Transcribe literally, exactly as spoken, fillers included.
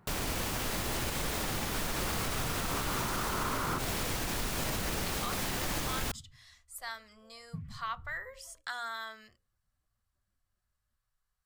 Also launched some new poppers. Um,